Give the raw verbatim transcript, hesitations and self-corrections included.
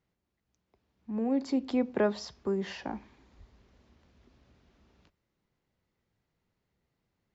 мультики про вспыша